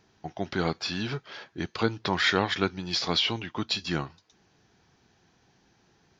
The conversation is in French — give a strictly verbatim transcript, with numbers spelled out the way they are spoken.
en coopérative et prennent en charge l'administration du quotidien.